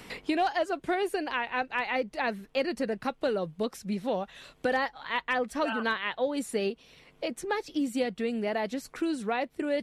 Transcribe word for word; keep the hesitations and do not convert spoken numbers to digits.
You know, as a person, I, I, I, I've edited a couple of books before, but I, I, I'll tell yeah. you now, I always say it's much easier doing that. I just cruise right through it.